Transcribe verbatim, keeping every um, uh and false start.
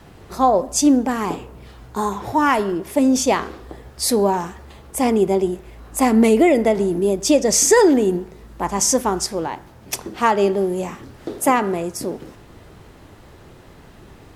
后敬拜啊，话语分享，主啊，在你的里，在每个人的里面，借着圣灵把它释放出来。哈利路亚，赞美主。